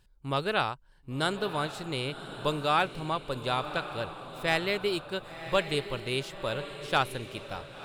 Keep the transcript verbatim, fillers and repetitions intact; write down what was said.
मगरा, नंद वंश ने बंगाल थमां पंजाब तक्कर फैले दे इक बड्डे प्रदेश पर शासन कीता।